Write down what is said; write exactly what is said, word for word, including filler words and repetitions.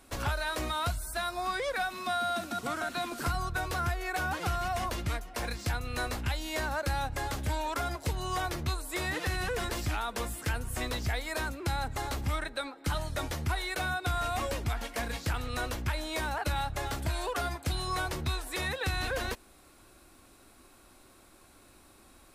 Karamazsan uyramın, gördüm kaldım hayran. Makarjandan ayyara, turan kullan kız yeri. Şabıskan seni şayranna, gördüm kaldım hayran. Makarjandan ayyara, turan kullan kız yeri.